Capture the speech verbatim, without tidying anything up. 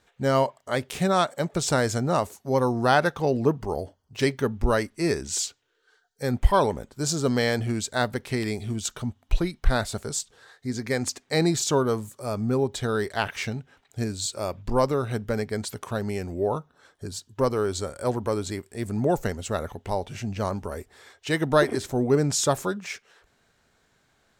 Now, I cannot emphasize enough what a radical liberal Jacob Bright is in Parliament. This is a man who's advocating, who's complete pacifist. He's against any sort of uh, military action. His uh, brother had been against the Crimean War. His brother is, uh, elder brother is an even more famous radical politician, John Bright. Jacob Bright is for women's suffrage.